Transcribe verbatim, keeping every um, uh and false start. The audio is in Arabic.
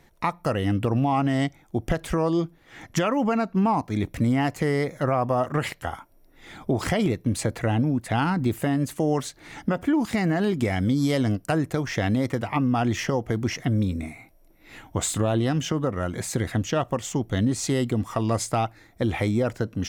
عقرين درمانة وبترول جاروبنت ماطي لبنياتي رابا رخقة وخيلة مسترانوتا ديفنس فورس مبلوخين الجامية لنقلتا وشانيت عما للشوبة بوش أمينة واستراليا مشودر الاسري خمشا برسوبة نسيجم خلصتا الهيارتت مش